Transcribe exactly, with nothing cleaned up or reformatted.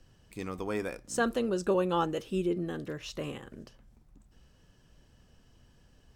you know, the way that... Something was going on that he didn't understand.